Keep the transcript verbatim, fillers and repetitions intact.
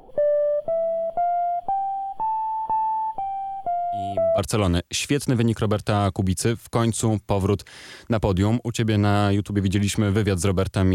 I Barcelony. Świetny wynik Roberta Kubicy. W końcu powrót na podium. U ciebie na YouTubie widzieliśmy wywiad z Robertem